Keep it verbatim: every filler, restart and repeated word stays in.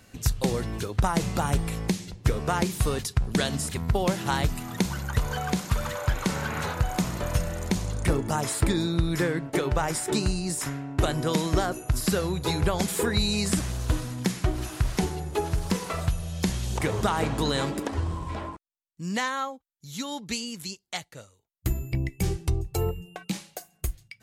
Or go by bike, go by foot, run, skip or hike. Go by scooter, go by skis, bundle up so you don't freeze. Go by blimp. Now you'll be the echo.